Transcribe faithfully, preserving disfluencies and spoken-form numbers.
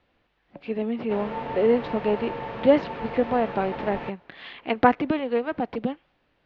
Okay, that means you won't. Let's forget it. Just Vikram boy and Pavithra can. And Parthiban, you going with Parthiban?